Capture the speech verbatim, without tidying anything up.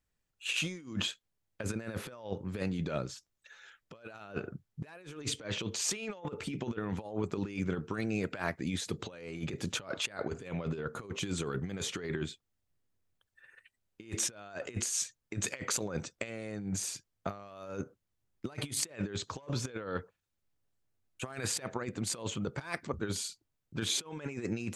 huge as an N F L venue does. But uh, that is really special. Seeing all the people that are involved with the league that are bringing it back that used to play, you get to ch- chat with them, whether they're coaches or administrators. It's uh, it's it's excellent. And uh, like you said, there's clubs that are trying to separate themselves from the pack, but there's there's so many that need